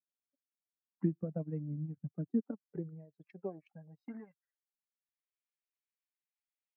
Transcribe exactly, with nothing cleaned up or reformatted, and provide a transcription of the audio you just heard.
При подавлении мирных протестов применяется чудовищное насилие.